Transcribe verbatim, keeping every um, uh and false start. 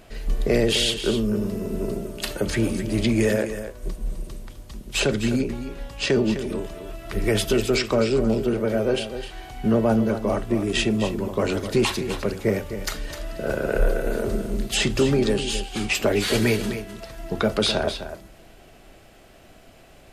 es, en fi, diria, servir, ser útil. Aquestes dues coses moltes vegades no van d'acord, diguéssim, amb la cosa artística, perquè eh, si tu mires històricament el que ha passat,